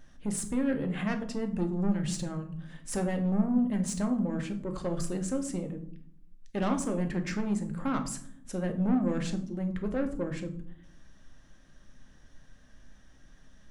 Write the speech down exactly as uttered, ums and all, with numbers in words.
His spirit inhabited the lunar stone, so that moon and stone worship were closely associated. It also entered trees and crops, so that moon worship linked with earth worship.